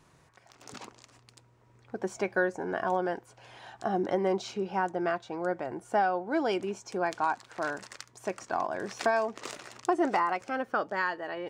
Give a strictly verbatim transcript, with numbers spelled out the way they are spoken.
with the stickers and the elements. Um, and then she had the matching ribbon. So really these two I got for six dollars. So it wasn't bad. I kind of felt bad that I